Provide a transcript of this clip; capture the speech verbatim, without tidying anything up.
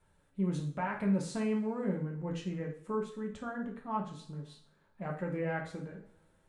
He was back in the same room in which he had first returned to consciousness after the accident.